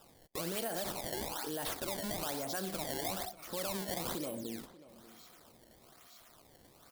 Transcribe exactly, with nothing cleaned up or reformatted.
En era de nou, les tres muralles antropològiques foren tres il·lenys.